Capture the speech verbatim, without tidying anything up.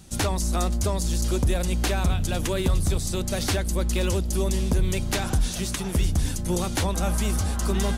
Intense, intense jusqu'au dernier quart. La voyante sursaute à chaque fois qu'elle retourne une de mes cartes. Juste une vie pour apprendre à vivre. Comment